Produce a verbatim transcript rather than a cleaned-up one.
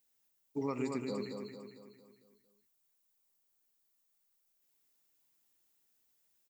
اوفر ريتد قوي.